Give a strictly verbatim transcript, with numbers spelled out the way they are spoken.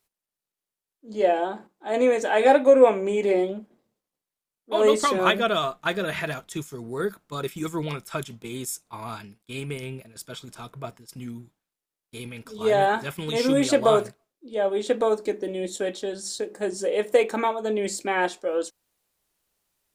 Yeah. Anyways, I gotta go to a meeting. Oh, no problem. Soon. I gotta, I gotta head out too for work. But if you ever want to touch base on gaming and especially talk about this new gaming climate, yeah, definitely maybe shoot we me should both. Yeah, we should both get the new Switches because if they come out with a new Smash Bros.